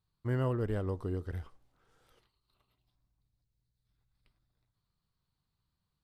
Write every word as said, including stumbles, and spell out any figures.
A mí me volvería loco, yo creo.